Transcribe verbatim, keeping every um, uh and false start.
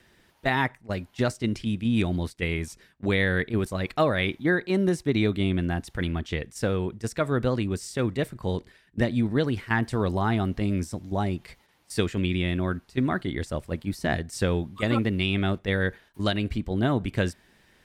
back like Justin T V almost days where it was like, all right, you're in this video game and that's pretty much it. So discoverability was so difficult that you really had to rely on things like social media in order to market yourself, like you said. So getting the name out there, letting people know, because